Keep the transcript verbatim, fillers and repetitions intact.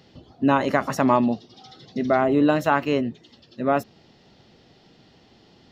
na ikakasama mo. Diba? Yun lang sa akin. Diba?